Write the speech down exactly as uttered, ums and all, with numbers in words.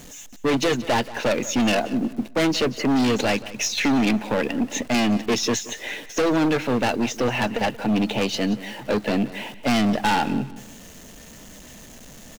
we're just that close, you know. Friendship to me is like extremely important, and it's just so wonderful that we still have that communication open. And um,